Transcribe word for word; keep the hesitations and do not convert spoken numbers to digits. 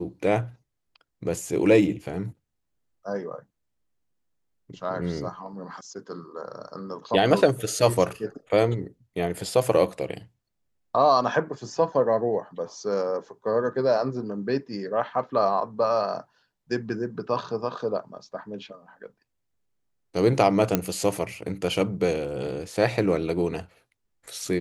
وبتاع، بس قليل فاهم. ايوه ايوه مش عارف مم. صح، عمري ما حسيت ال- ان يعني الخمره مثلا في هي السفر سكتي. فاهم، يعني في السفر اكتر يعني. اه انا احب في السفر اروح، بس آه، في القاهره كده انزل من بيتي رايح حفله اقعد بقى دب دب طخ طخ، لا ما استحملش انا الحاجات دي. طب انت عامة في السفر انت شاب آه، ساحل ولا جونة في